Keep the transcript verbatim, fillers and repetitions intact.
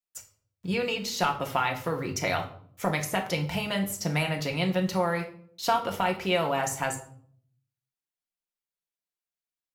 You need Shopify for retail. From accepting payments to managing inventory, Shopify P O S has